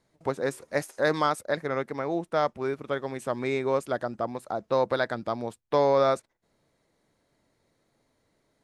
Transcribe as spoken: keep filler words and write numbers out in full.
Pues es, es, es más el género que me gusta, pude disfrutar con mis amigos, la cantamos a tope, la cantamos todas.